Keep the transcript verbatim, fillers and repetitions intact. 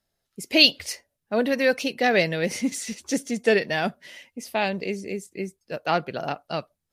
He's peaked. I wonder whether he'll keep going or is it just he's done it now. He's found. He's, he's, he's, I'd be like that. I'd